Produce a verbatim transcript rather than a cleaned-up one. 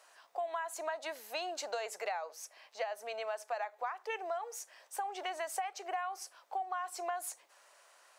com máxima de vinte e dois graus. Já as mínimas para Quatro Irmãos são de dezessete graus, com máximas